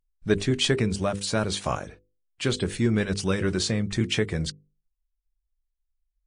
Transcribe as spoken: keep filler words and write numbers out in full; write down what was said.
The two chickens left satisfied. Just a few minutes later, the same two chickens